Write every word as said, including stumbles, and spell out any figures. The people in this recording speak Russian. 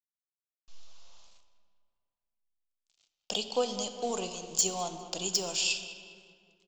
Прикольный уровень, Дион, придешь.